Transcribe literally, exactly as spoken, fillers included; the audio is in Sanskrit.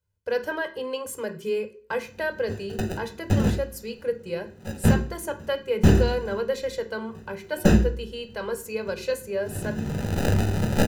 प्रथम इन्निङ्ग्स् मध्ये अष्ट प्रति अष्टत्रिंशत् स्वीकृत्य सप्तसप्तत्यधिक नवदशशतं अष्टसप्ततिः तमस्य वर्षस्य सत्